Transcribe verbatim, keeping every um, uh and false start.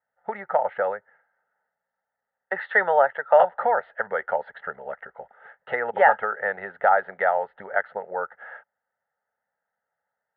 Who do you call, Shelley? Extreme Electrical. Of course, everybody calls Extreme Electrical. Caleb yeah. Hunter and his guys and gals do excellent work.